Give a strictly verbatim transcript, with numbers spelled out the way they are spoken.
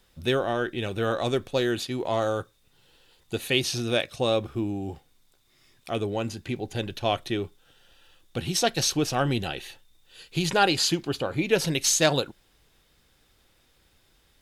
there are, you know, there are other players who are the faces of that club who are the ones that people tend to talk to. But he's like a Swiss Army knife. He's not a superstar. He doesn't excel at